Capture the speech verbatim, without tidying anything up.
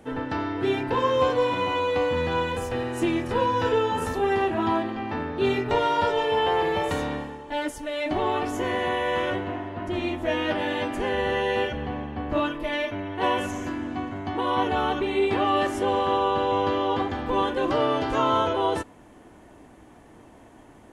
iguales, si todos fueran iguales, es mejor ser diferente, porque es maravilloso cuando juntamos.